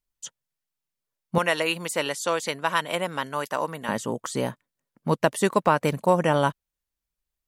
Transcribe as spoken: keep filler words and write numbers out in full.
Monelle ihmiselle soisin vähän enemmän noita ominaisuuksia, mutta psykopaatin kohdalla